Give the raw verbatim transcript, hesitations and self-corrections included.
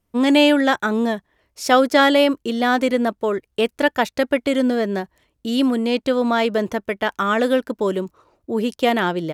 അങ്ങനെയുള്ള അങ്ങ് ശൗചാലയം ഇല്ലാതിരുന്നപ്പോൾ എത്ര കഷ്ടപ്പെട്ടിരുന്നുവെന്ന് ഈ മുന്നേറ്റവുമായി ബന്ധപ്പെട്ട ആളുകൾക്ക് പോലും ഊഹിക്കാനാവില്ല.